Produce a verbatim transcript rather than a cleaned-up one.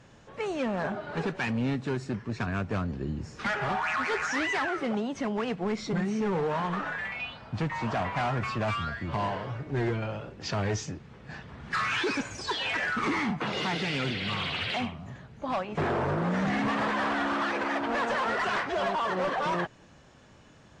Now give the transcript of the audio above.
病了。而且摆明了就是不想要钓你的意思。啊？你说指甲或者泥尘，我也不会生气。没有啊，你就指甲，我看他会吃到什么地方。好，那个小 S。他还算有礼貌。哎，不好意思。这样讲就好了。